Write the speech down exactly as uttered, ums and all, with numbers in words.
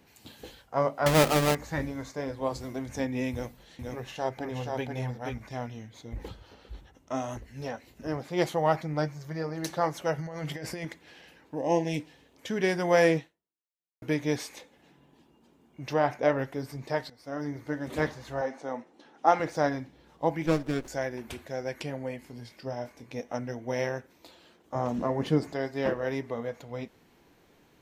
I, I, I like San Diego State as well, so I live in San Diego. You know, shop anyone's big name, big town here, so. Uh, yeah. Anyway, thank you guys for watching. Like this video, leave a comment, subscribe for more than what you guys think. We're only two days away from the biggest draft ever, because it's in Texas, so everything's bigger in Texas, right? So, I'm excited. Hope you guys get excited, because I can't wait for this draft to get underway. Um, I wish it was Thursday already, but we have to wait